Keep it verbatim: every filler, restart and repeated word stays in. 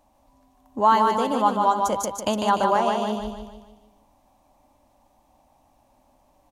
Why would anyone want it any other way?